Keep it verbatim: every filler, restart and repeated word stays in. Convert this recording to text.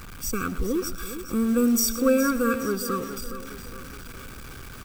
samples and then square that result.